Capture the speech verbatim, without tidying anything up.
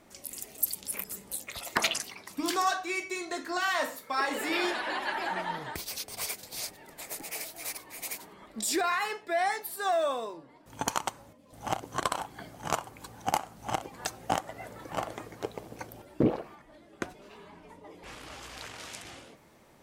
Do not eat in the glass, Spicy! Giant pencil!